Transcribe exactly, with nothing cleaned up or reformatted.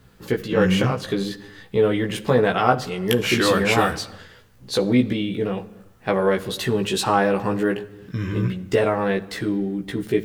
fifty-yard mm-hmm. shots because, you know, you're just playing that odds game. You're increasing sure, your sure. odds. So we'd be, you know, have our rifles two inches high at one hundred. Mm-hmm. We'd be dead on at two, two fifty.